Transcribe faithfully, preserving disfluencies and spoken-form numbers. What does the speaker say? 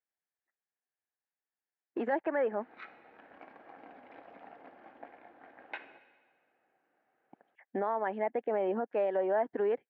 ¿Y sabes qué me dijo? No, imagínate que me dijo que lo iba a destruir